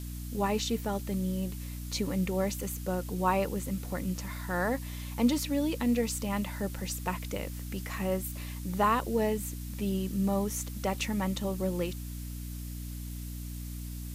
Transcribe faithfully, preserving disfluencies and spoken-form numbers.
why she felt the need to endorse this book, why it was important to her, and just really understand her perspective, because that was the most detrimental relationship